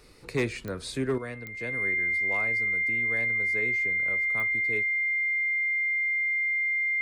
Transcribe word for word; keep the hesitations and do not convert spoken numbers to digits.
The application of pseudorandom generators lies in the de-randomization of computation.